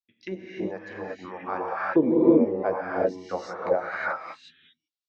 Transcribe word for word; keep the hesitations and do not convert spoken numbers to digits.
Définition du moral communément admise dans un cas.